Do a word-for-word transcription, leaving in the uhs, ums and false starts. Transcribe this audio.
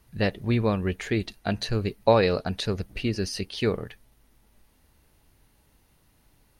that we won't retreat until the oil, until the peace is secured.